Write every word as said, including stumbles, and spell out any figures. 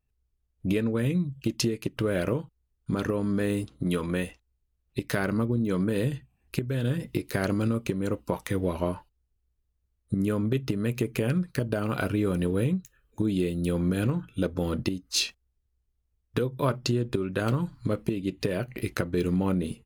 Gin weng gitye ki twero marom me nyome i kare ma gunyome ki bene i kare ma nongo kimito poke woko. Nyom bitime keken ka dano aryo ni weng guyeyo nyom meno labongo dic. Dog ot tye dul dano ma pigi tek i kabedo moni.